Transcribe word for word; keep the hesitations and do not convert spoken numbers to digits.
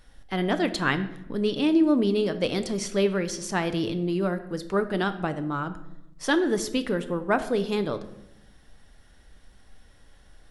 At another time, when the annual meeting of the Anti-Slavery Society in New York was broken up by the mob, some of the speakers were roughly handled.